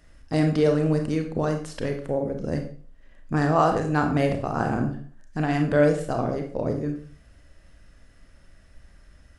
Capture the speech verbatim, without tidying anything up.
I am dealing with you quite straightforwardly. My heart is not made of iron, and I am very sorry for you.